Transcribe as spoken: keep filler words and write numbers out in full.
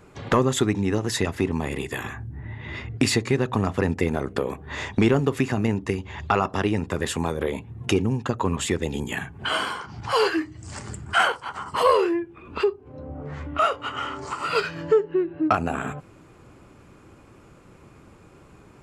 Toda su dignidad se afirma herida y se queda con la frente en alto, mirando fijamente a la parienta de su madre, que nunca conoció de niña. Ana